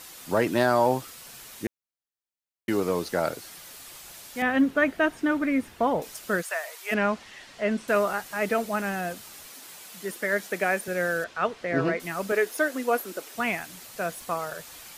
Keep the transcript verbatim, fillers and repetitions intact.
right now, you know, few of those guys. Yeah, and like that's nobody's fault per se, you know. And so I, I don't want to disparage the guys that are out there mm-hmm. right now, but it certainly wasn't the plan thus far.